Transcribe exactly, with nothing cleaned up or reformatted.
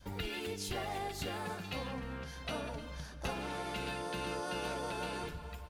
你却这哦哦哦。